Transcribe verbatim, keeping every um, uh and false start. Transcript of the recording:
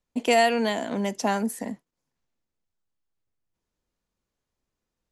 Hay que dar una, una chance.